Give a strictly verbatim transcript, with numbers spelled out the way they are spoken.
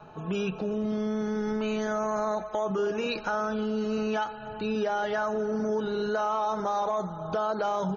بكم من قبل أن يأتي يوم لا مرد له